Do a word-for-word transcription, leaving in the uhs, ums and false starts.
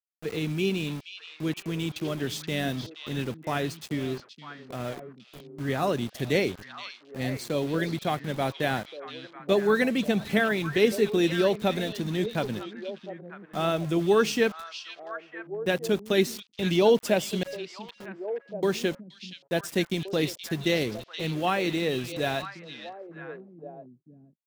a meaning which we need to understand, and it applies to uh, reality today. And so we're going to be talking about that. But we're going to be comparing basically the Old Covenant to the New Covenant. Um, the worship that took place in the Old Testament, worship that's taking place today, and why it is that